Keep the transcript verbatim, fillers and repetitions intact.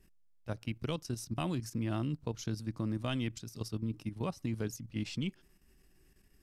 Taki proces małych zmian poprzez wykonywanie przez osobniki własnej wersji pieśni